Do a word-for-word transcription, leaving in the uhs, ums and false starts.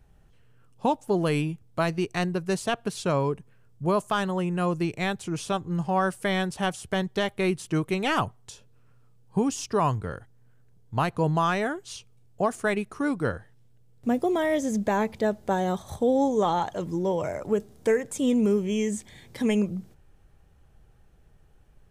Hopefully, by the end of this episode, we'll finally know the answer to something horror fans have spent decades duking out. Who's stronger, Michael Myers or Freddy Krueger? Michael Myers is backed up by a whole lot of lore, with thirteen movies coming